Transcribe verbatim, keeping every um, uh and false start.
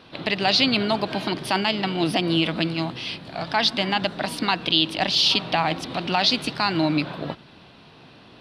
Предложений много по функциональному зонированию. Каждое надо просмотреть, рассчитать, подложить экономику.